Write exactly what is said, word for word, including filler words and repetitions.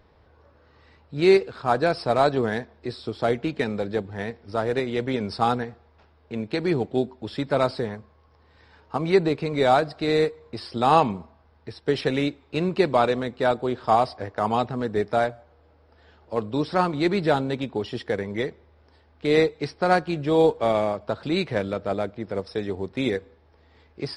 ये ख्वाजा सरा जो हैं इस सोसाइटी के अंदर जब हैं, जाहिर है ये भी इंसान हैं, इनके भी हुकूक उसी तरह से हैं। हम ये देखेंगे आज कि इस्लाम स्पेशली इनके बारे में क्या कोई ख़ास अहकामात हमें देता है, और दूसरा हम ये भी जानने की कोशिश करेंगे कि इस तरह की जो तख्लीक है अल्लाह ताला की तरफ से जो होती है, इस